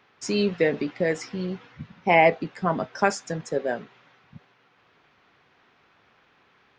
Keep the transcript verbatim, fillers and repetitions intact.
received them because he had become accustomed to them.